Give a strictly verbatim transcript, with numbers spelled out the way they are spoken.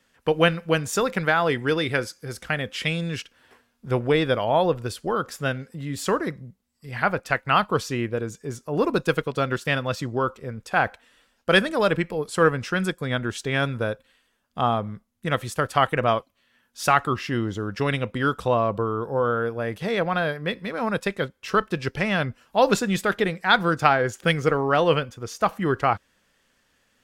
But when when Silicon Valley really has has kind of changed the way that all of this works, then you sort of you have a technocracy that is is a little bit difficult to understand unless you work in tech. But I think a lot of people sort of intrinsically understand that, um, you know, if you start talking about soccer shoes or joining a beer club or or like, hey, I want to maybe I want to take a trip to Japan, all of a sudden you start getting advertised things that are relevant to the stuff you were talking.